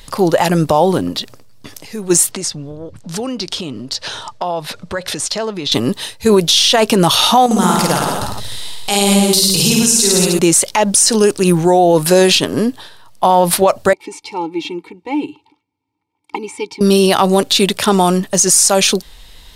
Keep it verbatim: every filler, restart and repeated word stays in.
called Adam Boland, who was this wunderkind of breakfast television who had shaken the whole market up. And he was doing this absolutely raw version of what breakfast television could be. And he said to me, I want you to come on as a social